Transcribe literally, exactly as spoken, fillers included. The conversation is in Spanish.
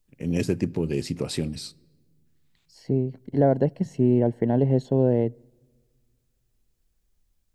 en este tipo de situaciones. Sí, y la verdad es que sí, al final es eso de